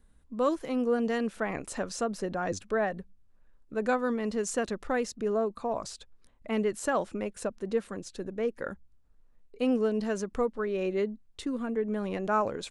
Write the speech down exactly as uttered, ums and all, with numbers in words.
Both England and France have subsidized bread. The government has set a price below cost, and itself makes up the difference to the baker. England has appropriated two hundred million dollars